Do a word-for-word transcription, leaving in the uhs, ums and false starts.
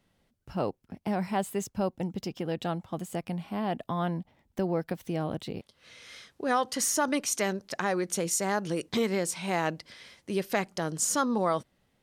pope, or has this pope in particular, John Paul the Second, had on the work of theology? Well, to some extent, I would say, sadly, it has had the effect on some moral